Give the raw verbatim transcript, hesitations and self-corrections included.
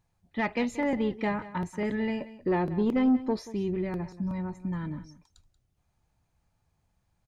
Raquel se dedica a hacerle la vida imposible a las nuevas nanas.